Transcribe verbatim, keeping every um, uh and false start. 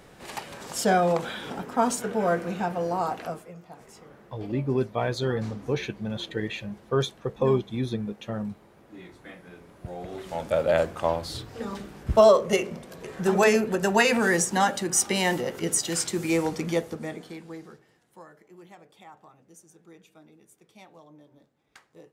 So across the board, we have a lot of impacts here. A legal advisor in the Bush administration first proposed no. using the term. The expanded roles, won't that add costs? No. Well, the, the, wa the waiver is not to expand it. It's just to be able to get the Medicaid waiver. For our, it would have a cap on it. This is a bridge funding. It's the Cantwell Amendment.